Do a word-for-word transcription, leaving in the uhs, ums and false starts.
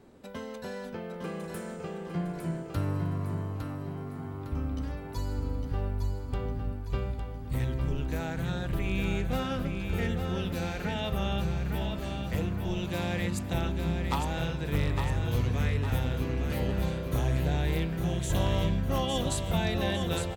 El pulgar arriba, el pulgar abajo, el pulgar está alrededor bailando. Baila en los hombros, baila en las